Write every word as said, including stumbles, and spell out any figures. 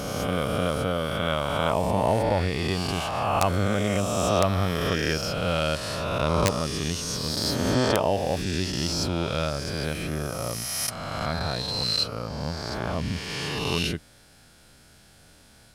auch in Zusammenhang jetzt kommt man so nicht so. Es ist ja auch offensichtlich so äh, sehr, sehr viel äh, Krankheit und, äh, und